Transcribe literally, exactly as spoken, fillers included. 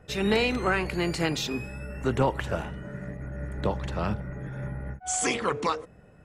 Your name, rank, and intention? The Doctor. Doctor? Secret but...